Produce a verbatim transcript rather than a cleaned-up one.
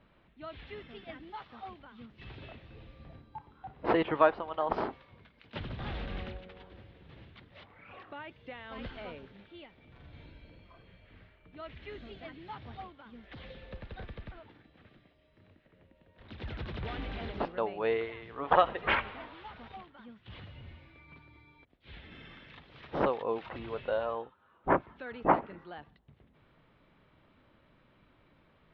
Your duty is not over. Sage, revive someone else. Spike down A. Here. Your duty is not over. One enemy no way, revive. So O P, what the hell? thirty seconds left.